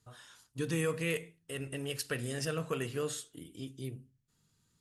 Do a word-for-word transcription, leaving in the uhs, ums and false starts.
Yo te digo que en, en mi experiencia en los colegios, y, y-